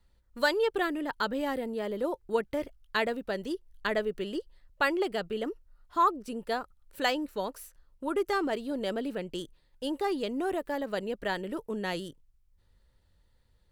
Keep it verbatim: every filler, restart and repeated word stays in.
వన్యప్రాణుల అభయారణ్యాలలో ఒట్టర్, అడవి పంది, అడవి పిల్లి, పండ్ల గబ్బిలం, హాగ్ జింక, ఫ్లయింగ్ ఫాక్స్, ఉడుత మరియు నెమలి వంటి ఇంకా ఎన్నో రకాల వన్యప్రాణులు ఉన్నాయి.